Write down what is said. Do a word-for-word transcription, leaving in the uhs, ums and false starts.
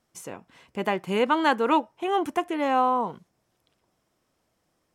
있어요. 배달 대박 나도록 행운 부탁드려요.